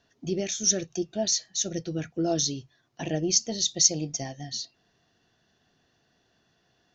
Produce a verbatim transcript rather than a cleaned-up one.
Diversos articles sobre tuberculosi a revistes especialitzades.